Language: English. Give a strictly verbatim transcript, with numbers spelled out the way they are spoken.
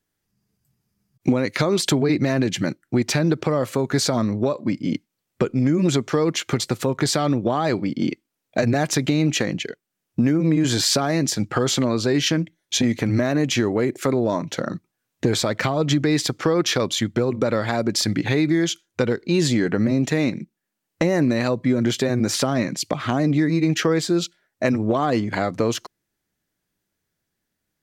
When it comes to weight management, we tend to put our focus on what we eat, but Noom's approach puts the focus on why we eat, and that's a game changer. Noom uses science and personalization so you can manage your weight for the long term. Their psychology-based approach helps you build better habits and behaviors that are easier to maintain. And they help you understand the science behind your eating choices and why you have those